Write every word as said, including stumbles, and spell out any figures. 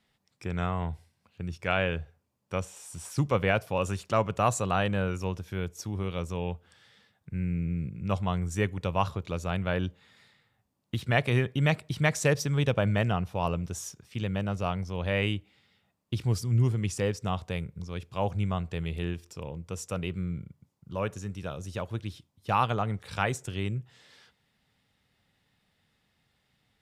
Genau, finde ich geil. Das ist super wertvoll. Also, ich glaube, das alleine sollte für Zuhörer so, hm, noch mal 'n sehr guter Wachrüttler sein, weil ich merke ich merke ich merke es selbst immer wieder bei Männern vor allem, dass viele Männer sagen so: „Hey, ich muss nur für mich selbst nachdenken, so, ich brauche niemanden, der mir hilft“, so. Und dass dann eben Leute sind, die da sich auch wirklich jahrelang im Kreis drehen.